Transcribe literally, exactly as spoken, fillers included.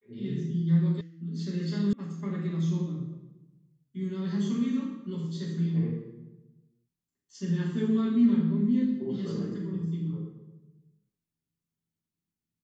eh, y ya lo que se le echa el- hasta para que absorba. Y una vez absorbido, lo, se fríe. sí. Se le hace un almíbar con miel y ya Uf, se le echa por buenísimo. encima.